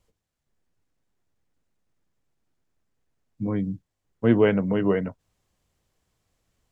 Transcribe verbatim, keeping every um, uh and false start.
Muy, muy bueno, muy bueno.